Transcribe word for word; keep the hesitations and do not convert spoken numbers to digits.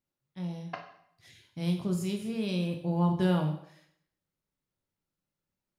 É. É, inclusive, ô Aldão